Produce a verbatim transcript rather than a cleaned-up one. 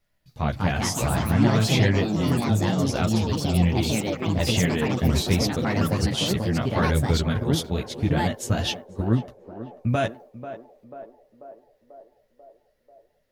podcast. podcast. I know I've shared it in emails out to the community. I've shared it in the Facebook group, which if you're not part of, go to medical school h q dot net slash group. But, but, but,